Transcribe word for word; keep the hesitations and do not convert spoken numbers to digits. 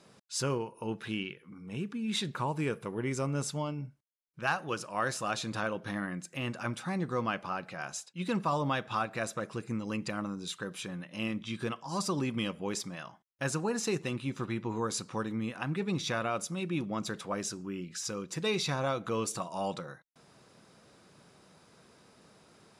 So, O P, maybe you should call the authorities on this one? That was r slash entitled parents, and I'm trying to grow my podcast. You can follow my podcast by clicking the link down in the description, and you can also leave me a voicemail. As a way to say thank you for people who are supporting me, I'm giving shoutouts maybe once or twice a week, so today's shoutout goes to Alder.